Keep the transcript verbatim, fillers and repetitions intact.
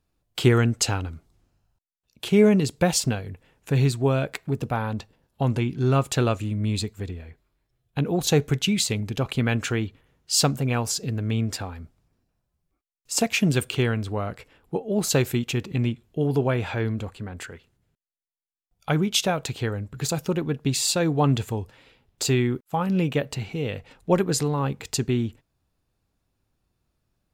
Kieran Tannum. Kieran is best known for his work with the band on the Love to Love You music video, and also producing the documentary Something Else in the Meantime. Sections of Kieran's work were also featured in the All the Way Home documentary. I reached out to Kieran because I thought it would be so wonderful to finally get to hear what it was like to be